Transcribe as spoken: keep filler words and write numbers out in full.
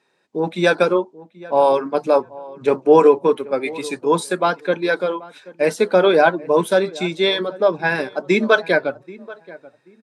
वो किया करो। और मतलब जब बोर हो तो कभी किसी दोस्त से बात कर लिया करो, ऐसे करो यार। बहुत सारी चीजें मतलब हैं। दिन भर क्या करते